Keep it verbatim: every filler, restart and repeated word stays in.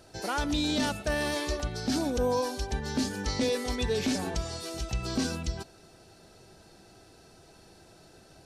Pra mim até jurou que não me deixava.